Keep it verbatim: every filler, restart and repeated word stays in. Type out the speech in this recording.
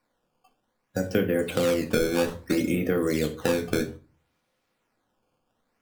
After their time, they would be either reappointed.